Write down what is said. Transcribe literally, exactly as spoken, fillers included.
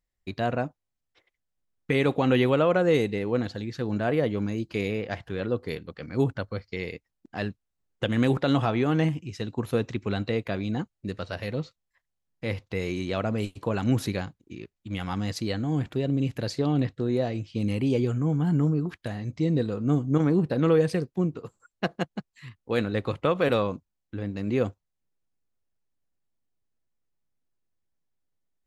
guitarra. Pero cuando llegó la hora de, de, bueno, de salir secundaria, yo me dediqué a estudiar lo que, lo que me gusta, pues que al, también me gustan los aviones, hice el curso de tripulante de cabina de pasajeros, este, y ahora me dedico a la música. Y, y mi mamá me decía, no, estudia administración, estudia ingeniería. Y yo, no, más, no me gusta, entiéndelo, no, no me gusta, no lo voy a hacer, punto. Bueno, le costó, pero lo entendió.